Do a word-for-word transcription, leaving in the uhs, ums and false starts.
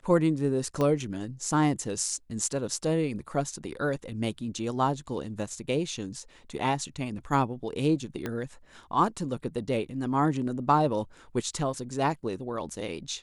According to this clergyman, scientists, instead of studying the crust of the earth and making geological investigations to ascertain the probable age of the earth, ought to look at the date in the margin of the Bible, which tells exactly the world's age.